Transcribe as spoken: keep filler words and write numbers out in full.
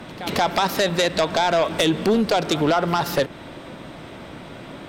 capaces de tocaros el punto articular más cercano.